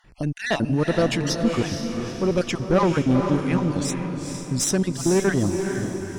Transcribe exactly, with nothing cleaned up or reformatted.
And then, what about your tingling? What about your bell ringing, your illness, your semi-delirium?